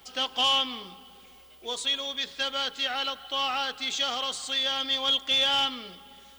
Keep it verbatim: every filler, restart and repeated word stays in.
استقام. وصلوا بالثبات على الطاعات شهر الصيام والقيام،